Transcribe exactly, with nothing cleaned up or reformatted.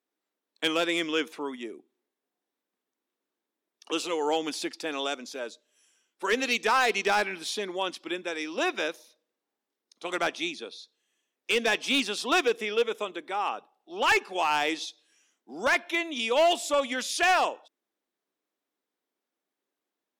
and letting him live through you. Listen to what Romans six, ten, eleven says. For in that he died, he died unto the sin once, but in that he liveth, talking about Jesus, in that Jesus liveth, he liveth unto God. Likewise, reckon ye also yourselves.